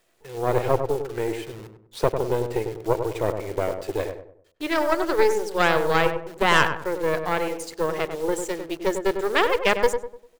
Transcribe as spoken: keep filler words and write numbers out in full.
and a lot of helpful information supplementing what we're talking about today. You know, one of the reasons why I like that for the audience to go ahead and listen, because the dramatic episode,